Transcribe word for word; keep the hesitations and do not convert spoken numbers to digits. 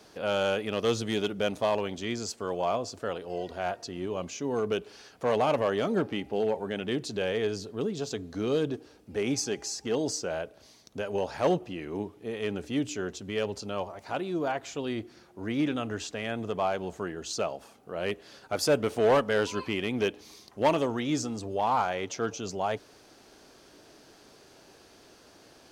Uh, you know, those of you that have been following Jesus for a while, it's a fairly old hat to you, I'm sure, but for a lot of our younger people, what we're going to do today is really just a good basic skill set that will help you in the future to be able to know, like, how do you actually read and understand the Bible for yourself, right? I've said before, it bears repeating, that one of the reasons why churches like